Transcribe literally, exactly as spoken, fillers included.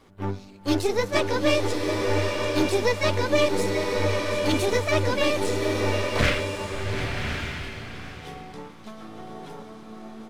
Into the thick of it, into the thick of it, into the thick of it.